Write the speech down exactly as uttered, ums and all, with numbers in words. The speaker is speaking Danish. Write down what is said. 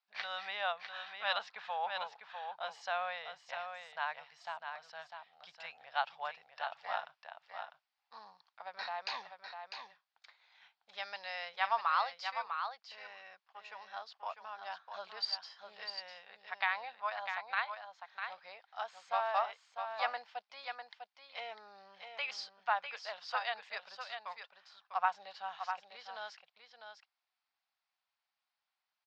noget mere om, noget mere hvad der skal foregå. Hvad der skal foregå. Og så, øh, og så ja, snakkede ja, vi sammen, og så sammen, gik det egentlig ret hurtigt derfra. Ja, derfra. Ja. Mm. Og hvad med dig, Mette? Hvad med dig, Mette? Jamen, øh, jeg var meget i tvivl. Jeg var meget i tvivl. Øh, produktionen havde spurgt mig, om jeg havde lyst. Havde lyst øh, et par gange, hvor jeg havde sagt nej. Hvor jeg havde sagt nej. Okay. Og så, hvorfor? så jamen fordi, jamen fordi, øhm, dels var jeg begyndt, eller så jeg en fyr på det tidspunkt, og var sådan lidt så, skal det blive til noget, skal det blive til noget,